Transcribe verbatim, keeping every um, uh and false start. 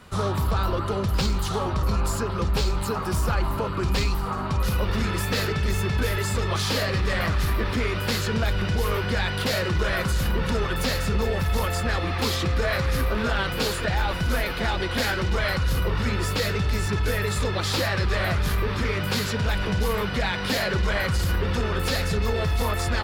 Won't follow, don't preach, won't eat syllable to decipher beneath. Agreed aesthetic is embedded, so I shatter that. Impaired vision like the world got cataracts. Ignore the text and all fronts, now we push it back. A line force to outflank how they counteract. Agreed aesthetic is embedded, so I shatter that. Impaired vision like the world got cataracts. Ignore the text and all fronts, now